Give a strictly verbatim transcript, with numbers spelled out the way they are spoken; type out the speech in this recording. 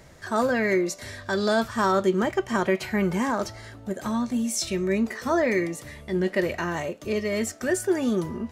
Colors. I love how the mica powder turned out with all these shimmering colors. And look at the eye. It is glistening.